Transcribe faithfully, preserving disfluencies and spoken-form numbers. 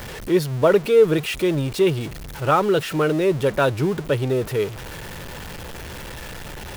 इस बड़ के वृक्ष के नीचे ही राम लक्ष्मण ने जटाजूट पहिने थे।